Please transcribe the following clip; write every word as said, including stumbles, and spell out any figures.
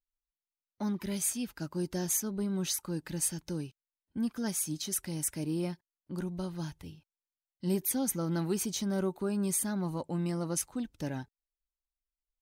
Он красив какой-то особой мужской красотой, не классической, а скорее грубоватой. Лицо словно высечено рукой не самого умелого скульптора,